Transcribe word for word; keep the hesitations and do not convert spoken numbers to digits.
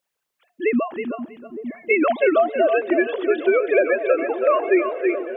Les morts, les morts, les morts, et non seulement cela, c'est le sûr que la personne est